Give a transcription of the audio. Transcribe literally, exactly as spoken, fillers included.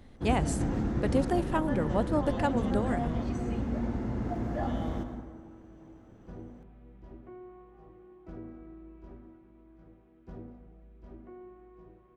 Yes, but if they found her, what will become of Dora?